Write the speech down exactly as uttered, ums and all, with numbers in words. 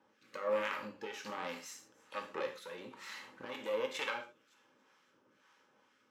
torna um texto mais complexo aí. A ideia é tirar